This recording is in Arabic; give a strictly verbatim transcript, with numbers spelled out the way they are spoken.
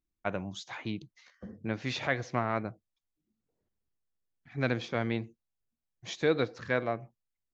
عدم مستحيل، إن مفيش حاجة اسمها عدم. إحنا اللي مش فاهمين. مش تقدر تتخيل العدم.